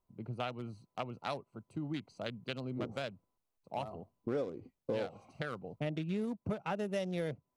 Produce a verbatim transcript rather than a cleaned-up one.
because I was I was out for two weeks. I didn't leave my bed. It's awful. Wow. Really? Oh. Yeah, it's terrible. And do you put, other than your